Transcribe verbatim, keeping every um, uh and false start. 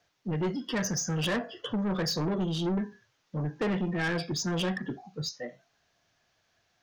La dédicace à saint Jacques trouverait son origine dans le pèlerinage de Saint-Jacques-de-Compostelle.